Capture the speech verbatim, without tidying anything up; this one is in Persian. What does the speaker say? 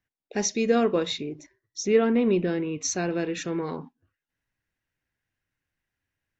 پس بیدار باشید، زیرا نمی‌دانید سرور شما